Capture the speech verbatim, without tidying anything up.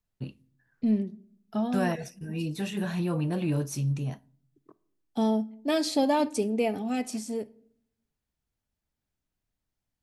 嗯，哦。对，所以就是一个很有名的旅游景点。哦，那说到景点的话，其实